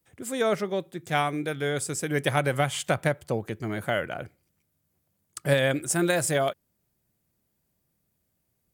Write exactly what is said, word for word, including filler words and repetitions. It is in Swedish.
Du får göra så gott du kan, det löser sig. Du vet, jag hade värsta peptalket med mig själv där. Eh, sen läser jag